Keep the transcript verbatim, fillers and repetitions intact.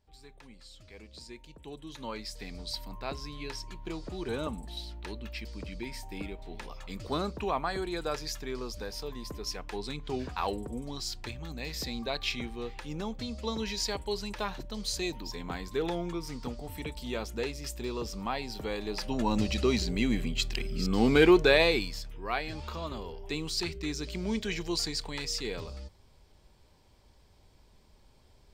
dizer com isso? Quero dizer que todos nós temos fantasias e procuramos todo tipo de besteira por lá. Enquanto a maioria das estrelas dessa lista se aposentou, algumas permanecem ainda ativa e não tem planos de se aposentar tão cedo. Sem mais delongas, então confira aqui as dez estrelas mais velhas do ano de dois mil e vinte e três. Número dez. Ryan Connell. Tenho certeza que muitos de vocês conhecem ela.